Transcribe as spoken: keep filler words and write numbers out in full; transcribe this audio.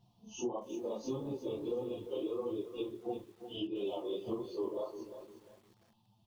Su abstracción descendió en el periodo de tiempo y de la región geográfica.